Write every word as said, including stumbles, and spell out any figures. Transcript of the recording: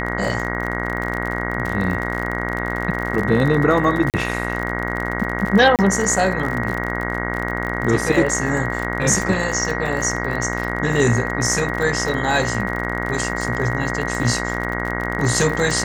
É. Vem. O problema é lembrar o nome dele. Não, você sabe o nome dele. Você, você conhece, né? É. Você conhece, você conhece, você conhece. Beleza, o seu personagem... Poxa, o seu personagem tá difícil. O seu personagem...